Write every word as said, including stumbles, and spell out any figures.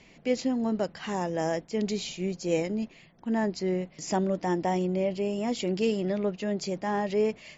别称我不看了政治虚假呢可能就三路单单一那人呀选给一那罗中切单人